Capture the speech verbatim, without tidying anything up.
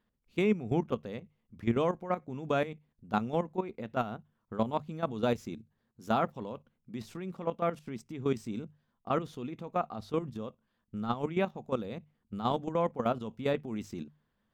সেই মুহূৰ্ততে ভিৰৰ পৰা কোনোবাই ডাঙৰকৈ এটা ৰণশিঙা বজাইছিল, যাৰ ফলত বিশৃংখলতাৰ সৃষ্টি হৈছিল আৰু চলি থকা আশ্চৰ্যত নাৱৰীয়াসকলে নাওবোৰৰ পৰা জঁপিয়াই পৰিছিল।